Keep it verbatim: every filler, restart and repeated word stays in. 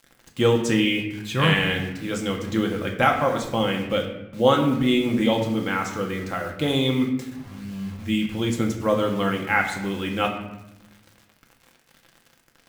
guilty, sure. and he doesn't know what to do with it. Like, that part was fine, but one being the ultimate master of the entire game, the policeman's brother learning absolutely nothing.